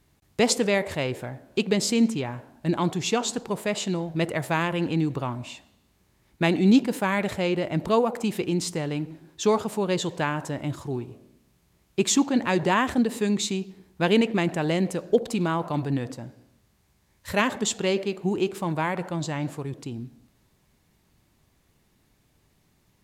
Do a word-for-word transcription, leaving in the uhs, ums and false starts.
Beste werkgever, ik ben Cynthia, een enthousiaste professional met ervaring in uw branche. Mijn unieke vaardigheden en proactieve instelling zorgen voor resultaten en groei. Ik zoek een uitdagende functie waarin ik mijn talenten optimaal kan benutten. Graag bespreek ik hoe ik van waarde kan zijn voor uw team.